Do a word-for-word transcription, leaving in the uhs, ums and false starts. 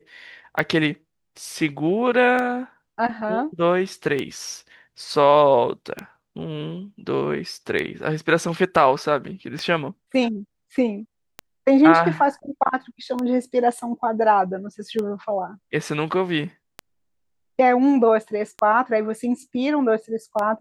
aquele segura. Um, Aham. dois, três. Solta. Um, dois, três. A respiração fetal, sabe? Que eles chamam. Sim, sim. Tem gente que Ah, faz com quatro que chama de respiração quadrada, não sei se você já ouviu falar. esse eu nunca ouvi. Que é um, dois, três, quatro, aí você inspira, um, dois, três, quatro,